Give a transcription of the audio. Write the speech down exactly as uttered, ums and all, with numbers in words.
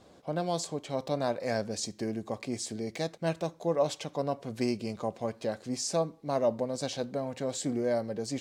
hanem az, hogyha a tanár elveszi tőlük a készüléket, mert akkor azt csak a nap végén kaphatják vissza, már abban az esetben, hogyha a szülő elmegy az